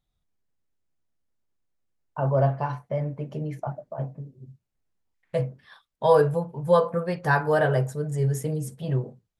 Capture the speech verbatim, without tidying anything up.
Agora, café não tem que me falar. Pai, tudo. Ó, eu vou, vou aproveitar agora, Alex, vou dizer, você me inspirou.